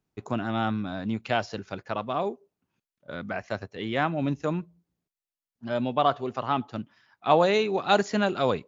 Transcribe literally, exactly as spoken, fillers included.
يكون أمام نيوكاسل في الكاراباو بعد ثلاثة أيام، ومن ثم مباراة وولفرهامبتون أوي وأرسنال أوي.